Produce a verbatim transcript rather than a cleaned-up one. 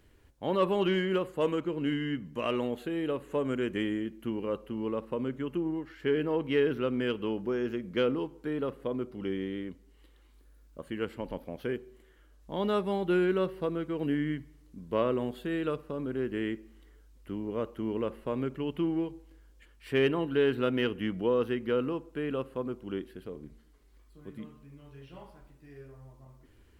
On a vendu la femme cornue, balancé la femme des dés, tour à tour la femme curtour, chez Noguez la mère d'Auboise et galopé la femme poulet. Alors si je chante en français, en avant de la femme cornue, balancé la femme des dés, tour à tour la femme clotour, chaîne anglaise la mère du bois et galopé la femme poulet. C'est ça, oui. Sur les, noms, les noms des gens, ça qui était dans, dans...